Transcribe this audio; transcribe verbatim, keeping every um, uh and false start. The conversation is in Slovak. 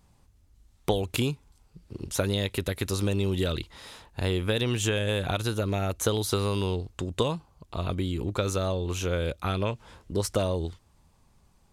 polky sa nejaké takéto zmeny udiali. Hej, verím, že Arteta má celú sezónu túto, aby ukázal, že áno, dostal